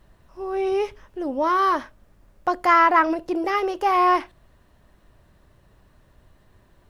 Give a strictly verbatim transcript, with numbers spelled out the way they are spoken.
เฮ้ยหรือว่าปะการังมันกินได้ไหมแก